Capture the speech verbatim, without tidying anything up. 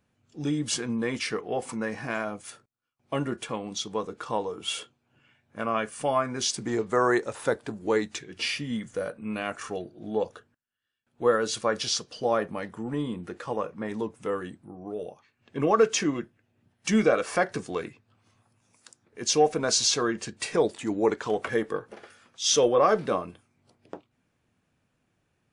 leaves in nature, often they have undertones of other colors. And I find this to be a very effective way to achieve that natural look. Whereas if I just applied my green, the color may look very raw. In order to do that effectively, it's often necessary to tilt your watercolor paper. So what I've done